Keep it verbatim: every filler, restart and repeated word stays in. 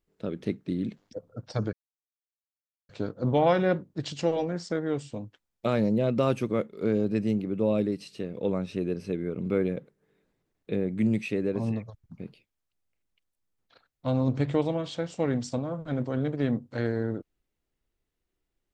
Tabii tek değil. E, tabii ki. E, doğayla iç içe olmayı seviyorsun. Aynen yani daha çok e, dediğin gibi doğayla iç içe olan şeyleri seviyorum. Böyle e, günlük şeyleri sevmiyorum Anladım. pek. Anladım. Peki o zaman şey sorayım sana. Hani böyle ne bileyim